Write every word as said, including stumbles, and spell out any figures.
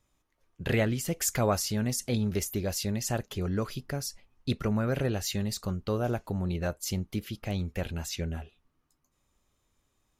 Realiza excavaciones e investigaciones arqueológicas y promueve relaciones con toda la comunidad científica internacional.